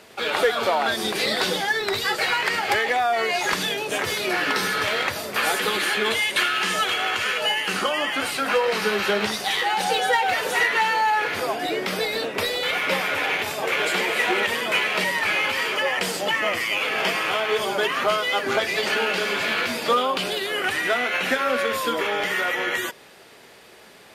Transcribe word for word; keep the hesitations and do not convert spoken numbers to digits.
Big time. Here goes. Attention. trente secondes, les amis. thirty seconds to go. Allez, on mettra après les secondes de musique. quinze secondes.